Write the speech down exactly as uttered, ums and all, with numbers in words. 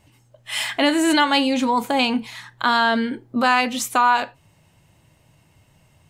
I know this is not my usual thing, um, but I just thought